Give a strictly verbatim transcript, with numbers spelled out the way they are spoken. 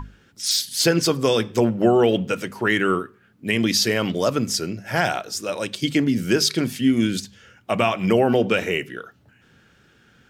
sense of the like the world that the creator, namely Sam Levinson, has. That like he can be this confused about normal behavior.